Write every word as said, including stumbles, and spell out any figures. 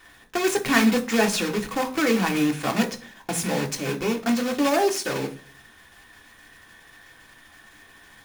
There was a kind of dresser with crockery hanging from it, a small table and a little oil stove.